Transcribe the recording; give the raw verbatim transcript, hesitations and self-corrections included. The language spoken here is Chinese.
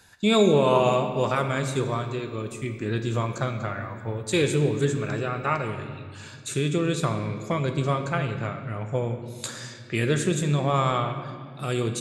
因为我我还蛮喜欢这个去别的地方看看，然后这也是我为什么来加拿大的原因，其实就是想换个地方看一看，然后别的事情的话，啊、呃、有。